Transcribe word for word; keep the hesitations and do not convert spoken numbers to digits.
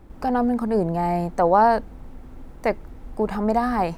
ก็น้ำเป็นคนอื่นไงแต่ว่าแต่กูทำไม่ได้